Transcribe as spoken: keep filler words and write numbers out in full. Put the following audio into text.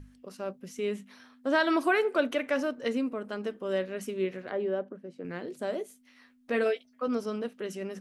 O sea, pues sí es... O sea, a lo mejor en cualquier caso es importante poder recibir ayuda profesional, ¿sabes? Pero ya cuando son depresiones